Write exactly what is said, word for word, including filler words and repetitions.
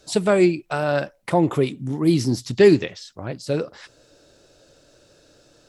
some very uh, concrete reasons to do this, right? So